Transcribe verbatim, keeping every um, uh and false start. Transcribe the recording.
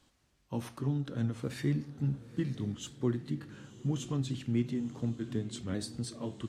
Aufgrund einer verfehlten Bildungspolitik muss man sich Medienkompetenz meistens autodidaktisch